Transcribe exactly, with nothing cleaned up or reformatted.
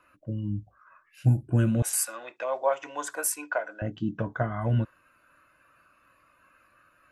com, com, com emoção. Então eu gosto de música assim, cara, né? Que toca a alma.